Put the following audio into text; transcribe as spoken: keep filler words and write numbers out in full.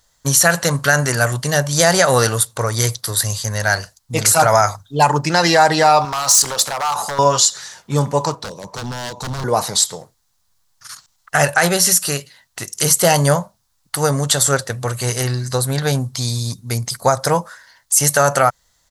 Organizarte en plan de la rutina diaria o de los proyectos en general, de los Exacto. trabajos. La rutina diaria más los trabajos y un poco todo. ¿Cómo, cómo lo haces tú? A ver, hay veces que te- este año tuve mucha suerte porque el dos mil veinte veinticuatro sí estaba trabajando